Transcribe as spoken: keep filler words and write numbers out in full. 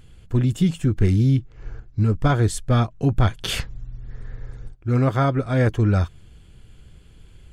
politiques du pays ne paraissent pas opaques. L'honorable Ayatollah